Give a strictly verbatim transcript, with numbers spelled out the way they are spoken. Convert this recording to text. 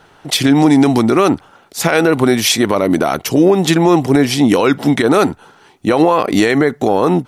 질문 있는 분들은 사연을 보내주시기 바랍니다. 좋은 질문 보내주신 열 분께는 영화 예매권